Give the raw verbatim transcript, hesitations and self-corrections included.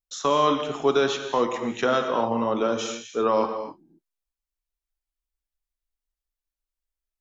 سال که خودش پاک میکرد آه و ناله‌اش به راه بود.